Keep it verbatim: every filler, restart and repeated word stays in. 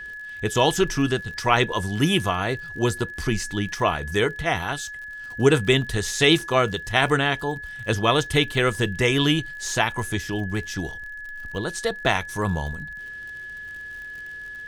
It's also true that the tribe of Levi was the priestly tribe. Their task would have been to safeguard the tabernacle as well as take care of the daily sacrificial ritual. Well, let's step back for a moment